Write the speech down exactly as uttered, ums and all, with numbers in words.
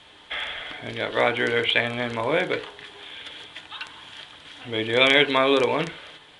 I got Roger there standing in my way, but no big deal. And here's my little one.